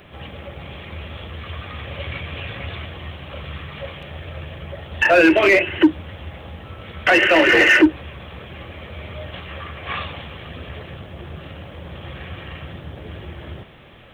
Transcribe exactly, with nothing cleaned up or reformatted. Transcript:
El bogue. Ahí estamos.